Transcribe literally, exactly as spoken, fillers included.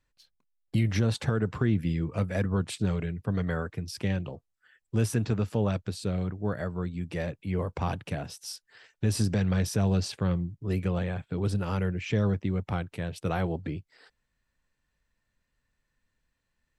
You just heard a preview of Edward Snowden from American Scandal. Listen to the full episode wherever you get your podcasts. This has been Mycelis from Legal A F. It was an honor to share with you a podcast that I will be